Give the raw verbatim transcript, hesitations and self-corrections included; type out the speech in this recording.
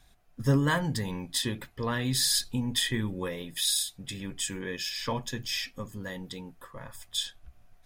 The landing took place in two waves due to a shortage of landing craft.